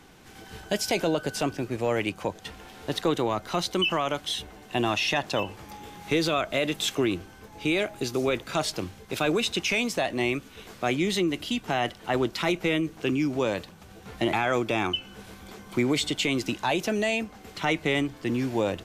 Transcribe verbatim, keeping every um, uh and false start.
Let's take a look at something we've already cooked. Let's go to our custom products and our Chateau. Here's our edit screen. Here is the word custom. If I wish to change that name, by using the keypad, I would type in the new word, an arrow down. If we wish to change the item name, type in the new word.